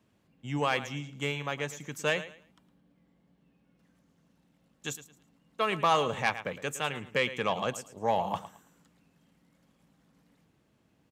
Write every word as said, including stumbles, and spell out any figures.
U I G game, I guess you could say. Just don't even bother with half-baked. That's not even baked at all. It's raw.